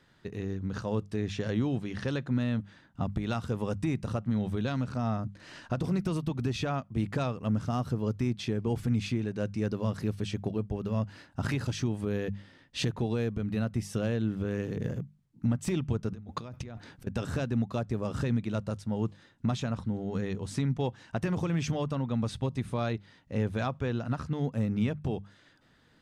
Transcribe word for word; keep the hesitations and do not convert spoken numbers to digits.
מחאות שהיו, והיא חלק מהם, הפעילה החברתית, אחת ממובילי המחאה. התוכנית הזאת הוקדשה בעיקר למחאה החברתית, שבאופן אישי לדעתי היא הדבר הכי יפה שקורה פה, הדבר הכי חשוב שקורה במדינת ישראל, ומציל פה את הדמוקרטיה, ואת ערכי הדמוקרטיה וערכי מגילת העצמאות, מה שאנחנו אה, עושים פה. אתם יכולים לשמוע אותנו גם בספוטיפיי אה, ואפל, אנחנו אה, נהיה פה